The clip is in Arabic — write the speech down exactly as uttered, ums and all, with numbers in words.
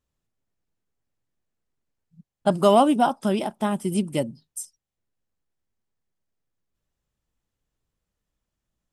طب جوابي بقى الطريقة بتاعتي دي بجد.